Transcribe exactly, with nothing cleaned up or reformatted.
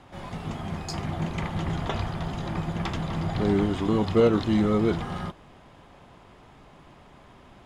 Maybe there's a little better view of it.